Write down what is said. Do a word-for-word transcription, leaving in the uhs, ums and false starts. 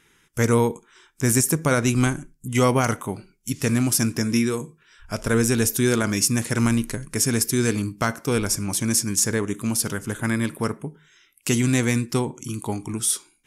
Pero desde este paradigma yo abarco y tenemos entendido a través del estudio de la medicina germánica, que es el estudio del impacto de las emociones en el cerebro y cómo se reflejan en el cuerpo, que hay un evento inconcluso.